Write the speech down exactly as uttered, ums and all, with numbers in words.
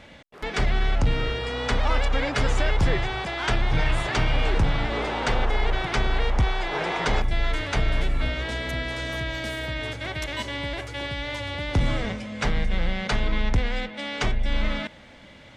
Oh, it's been intercepted.